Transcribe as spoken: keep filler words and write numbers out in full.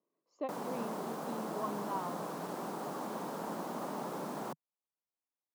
Set green to E one now.